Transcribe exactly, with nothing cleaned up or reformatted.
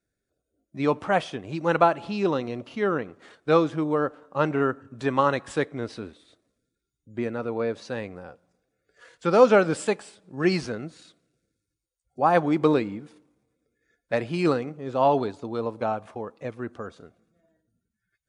the oppression. He went about healing and curing those who were under demonic sicknesses. Would be another way of saying that. So those are the six reasons why we believe that healing is always the will of God for every person.